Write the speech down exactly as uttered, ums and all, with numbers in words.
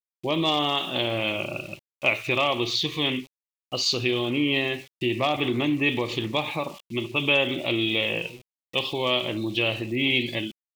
وما اعتراض السفن الصهيونية في باب المندب وفي البحر من قبل الأخوة المجاهدين